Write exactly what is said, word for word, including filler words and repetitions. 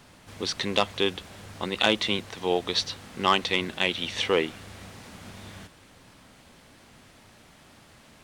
was conducted on the eighteenth of August nineteen eighty-three.